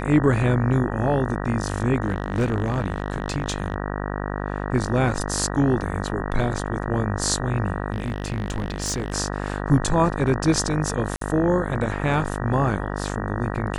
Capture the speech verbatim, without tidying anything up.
Abraham knew all that these vagrant literati could teach him. His last school days were passed with one Swaney in eighteen twenty-six, who taught at a distance of four and a half miles from the Lincoln